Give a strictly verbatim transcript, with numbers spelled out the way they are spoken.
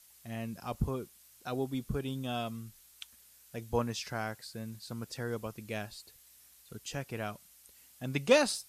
and I'll put I will be putting um like bonus tracks and some material about the guest. So check it out. And the guest